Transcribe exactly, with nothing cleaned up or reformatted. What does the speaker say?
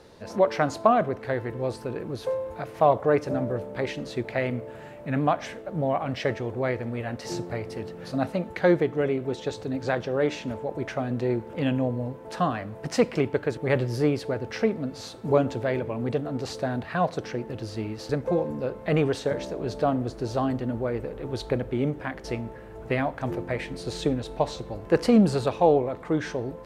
What transpired with COVID was that it was a far greater number of patients who came in a much more unscheduled way than we'd anticipated. And I think COVID really was just an exaggeration of what we try and do in a normal time, particularly because we had a disease where the treatments weren't available and we didn't understand how to treat the disease. It's important that any research that was done was designed in a way that it was going to be impacting the outcome for patients as soon as possible. The teams as a whole are crucial